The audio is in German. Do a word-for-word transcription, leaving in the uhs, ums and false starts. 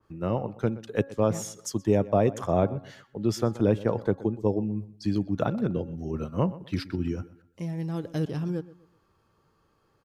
ne, und könnt etwas zu der beitragen. Und das ist dann vielleicht ja auch der Grund, warum sie so gut angenommen wurde, ne, die Studie. Ja, genau. Also, da haben wir